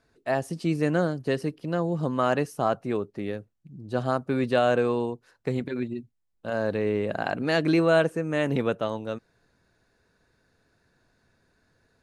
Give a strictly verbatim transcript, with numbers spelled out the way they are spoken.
ऐसी चीजें ना, जैसे कि ना वो हमारे साथ ही होती है, जहां पे भी जा रहे हो, कहीं पे भी जी- अरे यार, मैं अगली बार से मैं नहीं बताऊंगा।